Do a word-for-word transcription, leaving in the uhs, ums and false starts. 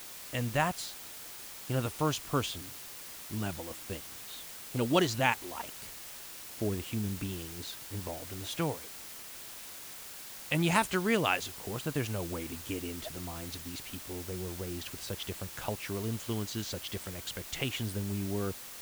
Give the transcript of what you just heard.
And that's, you know, the first-person level of things. You know, what is that like for the human beings involved in the story? And you have to realize, of course, that there's no way to get into the minds of these people. They were raised with such different cultural influences, such different expectations than we were.